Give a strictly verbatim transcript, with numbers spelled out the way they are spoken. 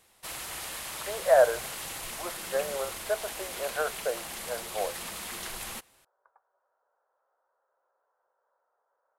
she added, with genuine sympathy in her face and voice.